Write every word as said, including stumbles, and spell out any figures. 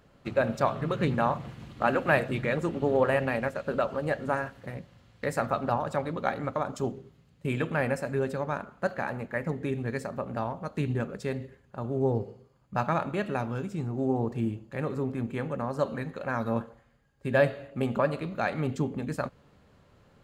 chỉ cần chọn cái bức hình đó và lúc này thì cái ứng dụng Google Lens này nó sẽ tự động nó nhận ra cái, cái sản phẩm đó trong cái bức ảnh mà các bạn chụp, thì lúc này nó sẽ đưa cho các bạn tất cả những cái thông tin về cái sản phẩm đó, nó tìm được ở trên uh, Google. Và các bạn biết là với cái trình duyệt Google thì cái nội dung tìm kiếm của nó rộng đến cỡ nào rồi. Thì đây mình có những cái bức ảnh mình chụp những cái sản